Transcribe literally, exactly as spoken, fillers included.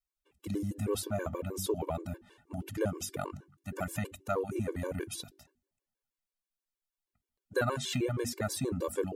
Glider och svävar den sovande mot glömskan, det perfekta och eviga ruset. Denna kemiska syndaförlåtelse